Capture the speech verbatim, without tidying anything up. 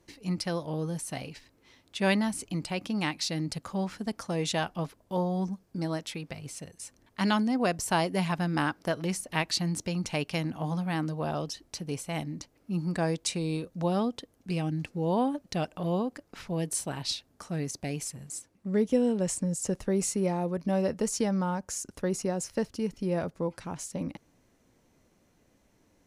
until all are safe. Join us in taking action to call for the closure of all military bases. And on their website, they have a map that lists actions being taken all around the world to this end. You can go to worldbeyondwar.org forward slash close bases. Regular listeners to three C R would know that this year marks three C R's fiftieth year of broadcasting.